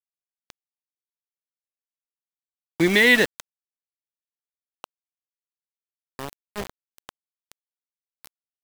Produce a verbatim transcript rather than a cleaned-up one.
We made it.